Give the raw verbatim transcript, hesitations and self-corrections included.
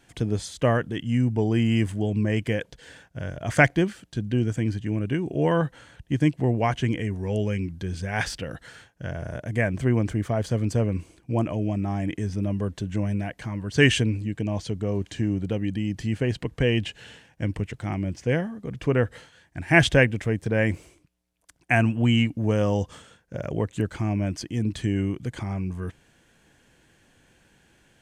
to the start that you believe will make it uh, effective to do the things that you want to do? Or do you think we're watching a rolling disaster? Uh, again, three one three, five seven seven, one zero one nine is the number to join that conversation. You can also go to the W D E T Facebook page and put your comments there, or go to Twitter and hashtag Detroit Today, and we will uh, work your comments into the conversation.